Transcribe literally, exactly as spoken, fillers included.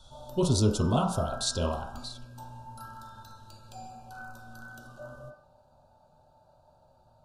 What is there to laugh at? Stella asked.